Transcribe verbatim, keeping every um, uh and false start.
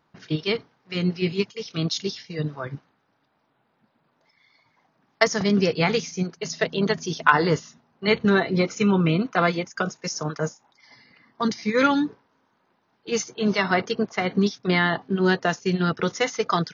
Pflege, wenn wir wirklich menschlich führen wollen. Also wenn wir ehrlich sind, es verändert sich alles. Nicht nur jetzt im Moment, aber jetzt ganz besonders. Und Führung ist in der heutigen Zeit nicht mehr nur, dass ich nur Prozesse kontrolliere,